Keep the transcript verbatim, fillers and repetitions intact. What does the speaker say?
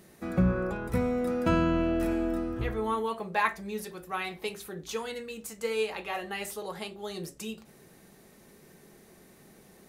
Hey everyone, welcome back to Music with Ryan. Thanks for joining me today. I got a nice little Hank Williams deep